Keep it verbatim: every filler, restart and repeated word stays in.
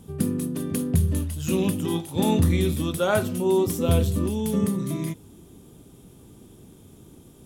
junto com o riso das moças do Rio.